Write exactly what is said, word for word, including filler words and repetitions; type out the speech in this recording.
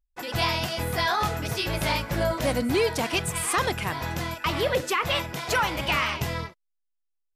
J K is so mischievous and cool. They're the New Jackets Summer Camp. Are you a jacket? Join the gang.